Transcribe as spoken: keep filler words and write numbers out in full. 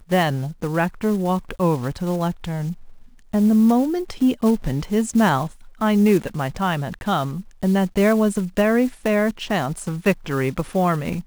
Then the rector walked over to the lectern, and the moment he opened his mouth I knew that my time had come, and that there was a very fair chance of victory before me.